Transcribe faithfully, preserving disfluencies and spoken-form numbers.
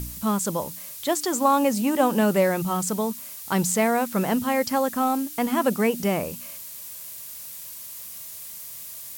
possible, just as long as you don't know they're impossible. I'm Sarah from Empire Telecom, and have a great day.